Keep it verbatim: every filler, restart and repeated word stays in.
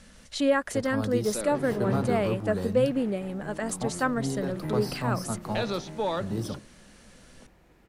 She accidentally discovered one day that the baby name of Esther Summerson of Bleak House